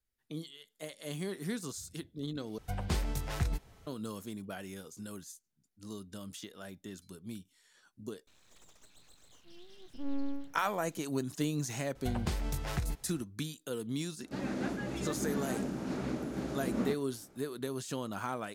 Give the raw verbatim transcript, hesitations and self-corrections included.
And, and here, here's a, you know, I don't know if anybody else noticed little dumb shit like this but me, but I like it when things happen to the beat of the music. So say like, like they was they, they was showing a highlight